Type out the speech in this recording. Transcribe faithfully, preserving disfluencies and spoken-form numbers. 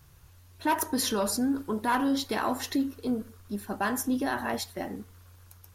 Platz beschlossen und dadurch der Aufstieg in die Verbandsliga erreicht werden.